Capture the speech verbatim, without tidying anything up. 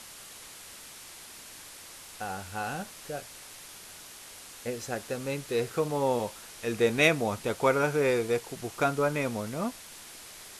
Ajá. ca- Exactamente. Es como el de Nemo. ¿Te acuerdas de, de Buscando a Nemo, no?